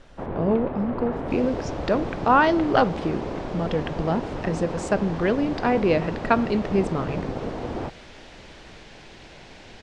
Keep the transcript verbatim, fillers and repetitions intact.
"Oh, Uncle Felix, don't I love you!" muttered Bluff, as if a sudden brilliant idea had come into his mind.